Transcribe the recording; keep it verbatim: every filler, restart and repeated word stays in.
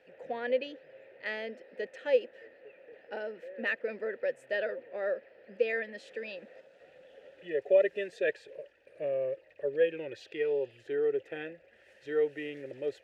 quantity and the type of macroinvertebrates that are, are there in the stream. Yeah, aquatic insects uh, are rated on a scale of zero to ten, zero being the most